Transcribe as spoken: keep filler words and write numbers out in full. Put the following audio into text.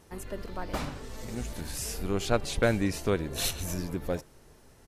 pentru balet? Nu știu, vreo șaptesprezece ani de istorie, să zici de pas.